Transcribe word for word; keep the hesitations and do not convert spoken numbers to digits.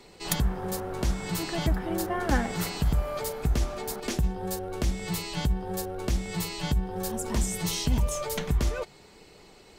Oh my god, you're cutting back. That's fast as the shit.